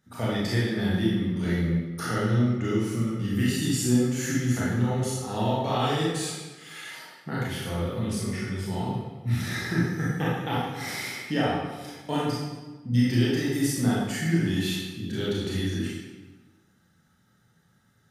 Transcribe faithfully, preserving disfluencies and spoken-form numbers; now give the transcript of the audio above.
Qualitäten in dein Leben bringen können, dürfen, die wichtig sind für die Veränderungsarbeit. Merke ich gerade, auch nicht so 'n schönes Wort. Ja, und die dritte ist natürlich die dritte These, ich